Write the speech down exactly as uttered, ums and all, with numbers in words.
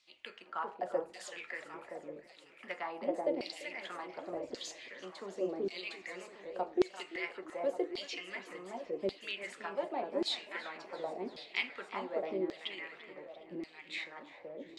to kick off a successful career. The guidance that I received from my mentors in choosing my electives, coupled with their exquisite teaching methods, helped me discover my passion for law and put me where I am today. In a nutshell,